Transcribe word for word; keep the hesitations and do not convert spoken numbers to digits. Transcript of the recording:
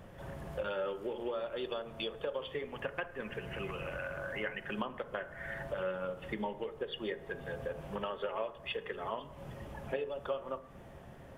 وهو ايضا يعتبر شيء متقدم في يعني في المنطقه في موضوع تسويه المنازعات بشكل عام. ايضا كان هناك